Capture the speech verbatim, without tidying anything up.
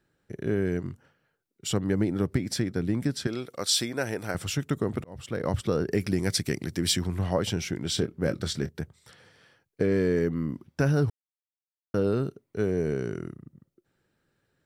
øh, som jeg mener, der er B T, der er linket til, og senere hen har jeg forsøgt at gå ind på et opslag. Opslaget er ikke længere tilgængeligt, det vil sige, hun har højst sandsynligt selv valgt at slette det. Øh, der havde hun havde, øh,